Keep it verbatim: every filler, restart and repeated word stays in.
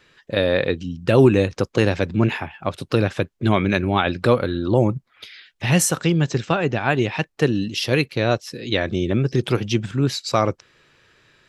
الدولة تعطي لها فد منحة أو تعطي لها فد نوع من أنواع اللون، فهسه قيمة الفائدة عالية. حتى الشركات يعني لما تروح تجيب فلوس صارت